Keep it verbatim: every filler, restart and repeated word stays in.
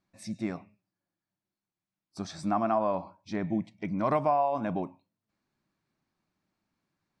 cítil. Což znamenalo, že je buď ignoroval, nebo